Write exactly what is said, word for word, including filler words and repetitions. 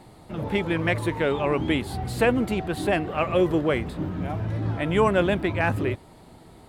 People in Mexico are obese. seventy percent are overweight. Yeah. And you're an Olympic athlete.